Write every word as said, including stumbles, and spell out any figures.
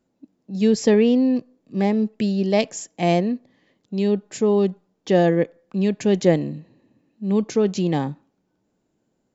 Eucerin Mepilex and Neutrogena